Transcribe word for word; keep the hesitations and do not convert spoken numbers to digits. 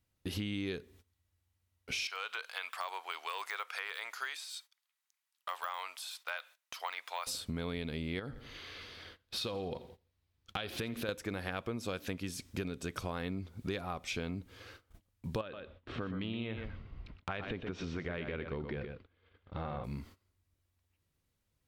he should and probably will get a pay increase around that twenty plus million a year. So I think that's going to happen. So I think he's going to decline the option. But for me, I think this is the guy you got to go get. Um,